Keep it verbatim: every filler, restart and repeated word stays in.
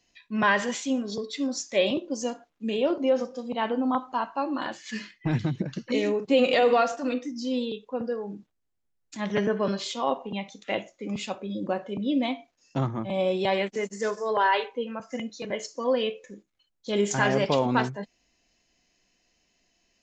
Mas, assim, nos últimos tempos, eu, meu Deus, eu tô virada numa papa massa. Eu tenho, eu gosto muito de, quando eu, às vezes eu vou no shopping, aqui perto tem um shopping em Iguatemi, né? Uhum. É, e aí, às vezes, eu vou lá e tem uma franquia da Spoleto, que eles Ah, é fazem, é tipo bom, né? pasta